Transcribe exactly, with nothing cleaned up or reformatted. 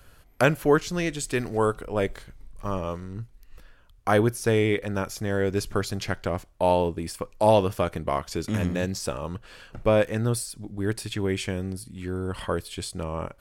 Unfortunately, it just didn't work. Like, um, I would say in that scenario, this person checked off all of these, all the fucking boxes mm-hmm. and then some. But in those weird situations, your heart's just not